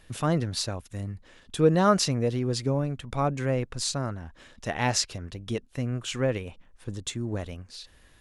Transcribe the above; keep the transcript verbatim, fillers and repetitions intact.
confined himself, then, to announcing that he was going to Padre Passanha to ask him to get things ready for the two weddings.